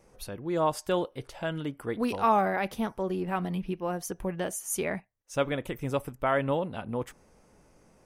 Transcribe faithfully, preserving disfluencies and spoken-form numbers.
episode. We are still eternally grateful. We are. I can't believe how many people have supported us this year. So we're going to kick things off with Barry Norton at Norton.